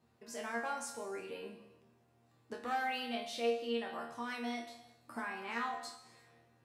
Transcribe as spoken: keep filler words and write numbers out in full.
In our gospel reading, the burning and shaking of our climate, crying out,